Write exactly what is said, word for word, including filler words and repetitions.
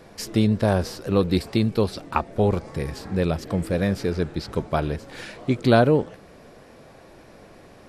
distintas, los distintos aportes de las conferencias episcopales. Y claro,